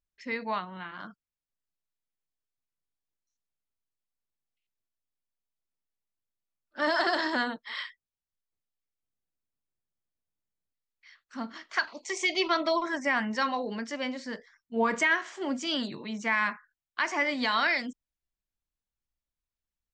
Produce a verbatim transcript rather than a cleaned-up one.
推广啦。哼，它这些地方都是这样，你知道吗？我们这边就是我家附近有一家，而且还是洋人